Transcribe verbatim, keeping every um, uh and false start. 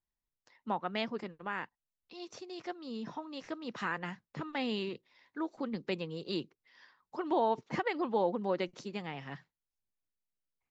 หมอกับแม่คุยกันว่าเอ๊ะที่นี่ก็มีห้องนี้ก็มีพระนะทำไมลูกคุณถึงเป็นอย่างนี้อีกคุณโบถ้าเป็นคุณโบคุณโบจะคิดยังไงคะ